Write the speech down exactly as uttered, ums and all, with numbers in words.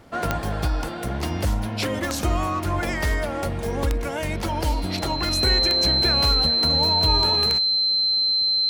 Через воду и огонь пройду, чтобы встретить тебя одну.